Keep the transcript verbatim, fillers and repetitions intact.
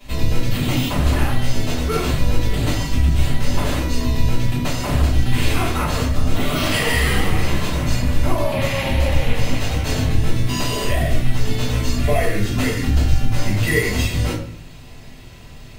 Fighters ready. Engage.